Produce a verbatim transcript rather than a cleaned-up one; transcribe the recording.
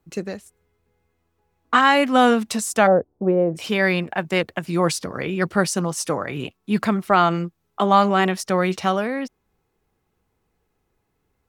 to this? I'd love to start with hearing a bit of your story, your personal story. You come from a long line of storytellers.